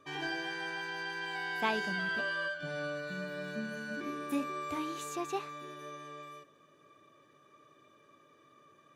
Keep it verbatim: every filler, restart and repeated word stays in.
最後までずっと一緒じゃ。